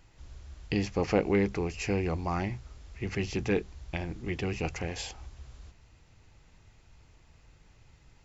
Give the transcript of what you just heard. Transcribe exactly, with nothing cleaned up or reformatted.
it's a perfect way to clear your mind rejuvenate and reduce your stress